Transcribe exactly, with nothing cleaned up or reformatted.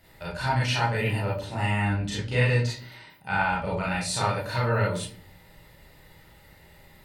a comic shop. I didn't have a plan to get it, uh, but when I saw the cover, I was